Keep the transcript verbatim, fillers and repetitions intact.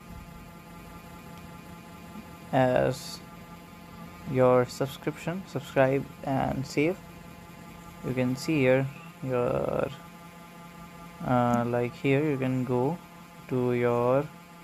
as your subscription. Subscribe and save. You can see here your uh, like here you can go to your